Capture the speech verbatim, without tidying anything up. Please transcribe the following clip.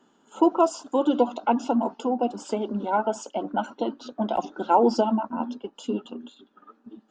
Phokas wurde dort Anfang Oktober desselben Jahres entmachtet und auf grausame Art getötet.